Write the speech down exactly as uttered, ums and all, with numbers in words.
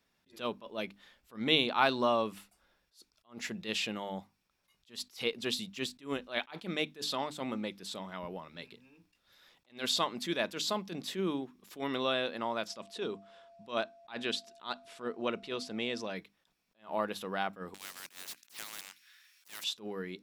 dope. But like for me, I love untraditional. Just ta- just just doing like I can make this song, so I'm gonna make this song how I want to make it. Mm-hmm. And there's something to that. There's something to formula and all that stuff too. But I just I, for what appeals to me is like an artist, a rapper, whoever it is, telling their story